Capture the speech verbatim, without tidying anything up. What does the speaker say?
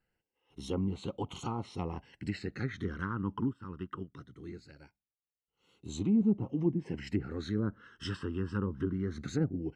Země se otřásala, když se každé ráno klusal vykoupat do jezera. Zvířata u vody se vždy hrozila, že se jezero vylije z břehů